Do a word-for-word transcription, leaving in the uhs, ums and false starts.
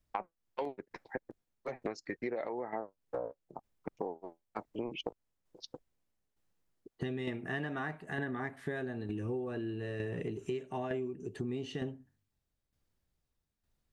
ناس كتيرة قوي على تمام. انا معاك انا معاك فعلا اللي هو الاي اي والاوتوميشن